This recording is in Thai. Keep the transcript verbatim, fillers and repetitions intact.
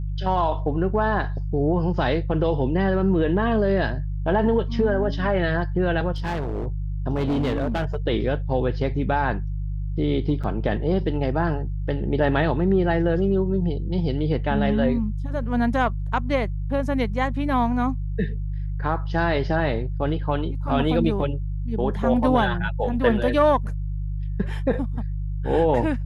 ชอบผมนึกว่าโอ้โหสงสัยคอนโดผมแน่เลยมันเหมือนมากเลยอ่ะตอนแรกนึกว่าอืเชื่อแล้วว่าใช่มนะเชื่อแล้วว่าใช่โอ้โหทำไมดีเนี่ยแล้วตั้งสติก็โทรไปเช็คที่บ้านที่ที่ขอนแก่นเอ๊ะเป็นไงบ้างเป็นมีอะไรไหมบอกไม่มีอะไรเลยไม่มีไม่เห็นไม่เห็นมีเหตุกาอืมรณ์อะไรเลย ถ้าเกิดวันนั้นจะอัปเดตเพื่อนสนิทญาติพี่น้องเนาะครับใช่ใช่คราวนี้คราวนี้ที่คคราวนบางคนอยู่นี้ก็มีคนอยู่โทรโทรเข้ามาทางด่วนหาผมทางด่วเต็มเลยนก็โยก โอ้คือ